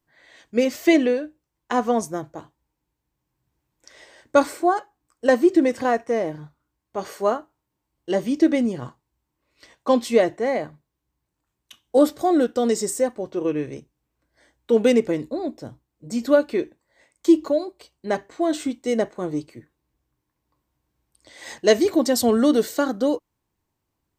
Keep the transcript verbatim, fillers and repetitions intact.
Mais fais-le, avance d'un pas. Parfois, la vie te mettra à terre. Parfois, la vie te bénira. Quand tu es à terre, ose prendre le temps nécessaire pour te relever. Tomber n'est pas une honte. Dis-toi que quiconque n'a point chuté n'a point vécu. La vie contient son lot de fardeaux